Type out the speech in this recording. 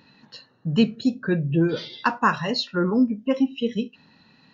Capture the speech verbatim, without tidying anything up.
Des pics de apparaissent le long du périphérique.